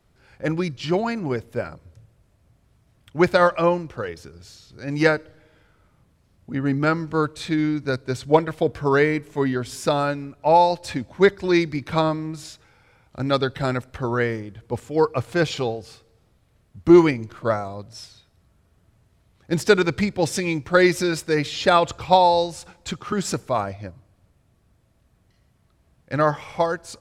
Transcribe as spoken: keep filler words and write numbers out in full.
And we join with them with our own praises. And yet, we remember too that this wonderful parade for your Son all too quickly becomes another kind of parade before officials, booing crowds. Instead of the people singing praises, they shout calls to crucify him. And our hearts